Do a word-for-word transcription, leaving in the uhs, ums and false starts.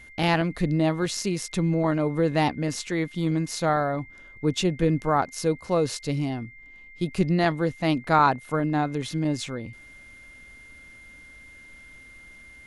Adam could never cease to mourn over that mystery of human sorrow which had been brought so close to him. He could never thank God for another's misery.